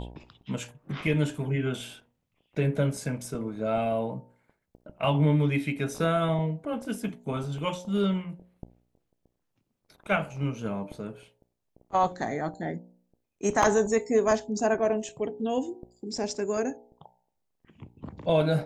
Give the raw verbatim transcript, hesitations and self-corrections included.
mas pequenas corridas tentando sempre ser legal, alguma modificação, pronto, esse tipo de coisas. Gosto de, de carros no geral, percebes? Ok, ok. E estás a dizer que vais começar agora um desporto novo? Começaste agora? Olha,